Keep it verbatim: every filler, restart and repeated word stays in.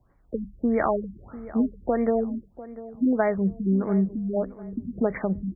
dass sie auf Missstände hinweisen können und Aufmerksamkeit